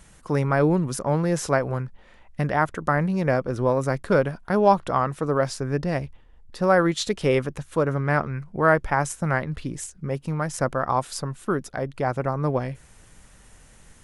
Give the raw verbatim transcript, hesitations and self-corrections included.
Luckily, my wound was only a slight one, and after binding it up as well as I could, I walked on for the rest of the day, till I reached a cave at the foot of a mountain, where I passed the night in peace, making my supper off some fruits I had gathered on the way.